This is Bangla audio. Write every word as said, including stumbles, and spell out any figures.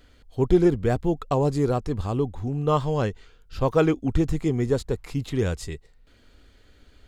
হোটেলের ব্যাপক আওয়াজে রাতে ভালো ঘুম না হওয়ায় সকালে উঠে থেকে মেজাজটা খিঁচড়ে আছে।